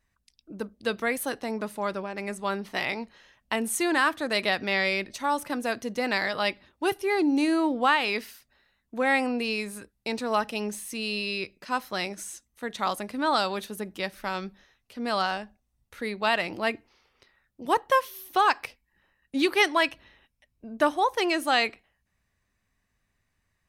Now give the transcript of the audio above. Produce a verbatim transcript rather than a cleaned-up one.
the the bracelet thing before the wedding is one thing. And soon after they get married, Charles comes out to dinner, like, with your new wife wearing these interlocking C cufflinks for Charles and Camilla, which was a gift from Camilla pre-wedding. Like, what the fuck? You can, like, the whole thing is, like,